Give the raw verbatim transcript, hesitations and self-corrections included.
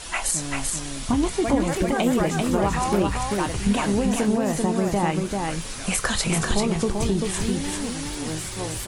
When everybody's been ailing for the last week and getting worse and worse every day, it's cutting its pointed teeth.